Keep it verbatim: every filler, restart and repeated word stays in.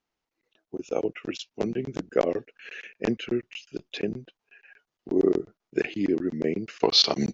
Without responding, the guard entered the tent, where he remained for some